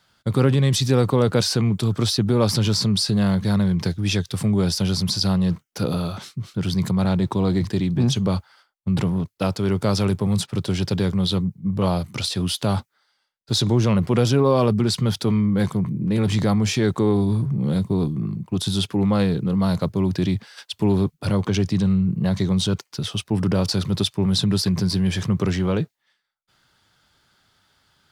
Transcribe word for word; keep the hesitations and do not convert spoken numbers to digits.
Jako rodinný přítel, jako lékař jsem u toho prostě byl a snažil jsem se nějak, já nevím, tak víš, jak to funguje, snažil jsem se zánět uh, různý kamarády, kolegy, který by hmm. třeba Ondrovu tátovi dokázali pomoct, protože ta diagnoza byla prostě hustá. To se bohužel nepodařilo, ale byli jsme v tom jako nejlepší kámoši, jako, jako kluci, co spolu mají normálně kapelu, který spolu hrajou každý týden nějaký koncert, jsou spolu v dodávce, jsme to spolu, myslím, dost intenzivně všechno prožívali.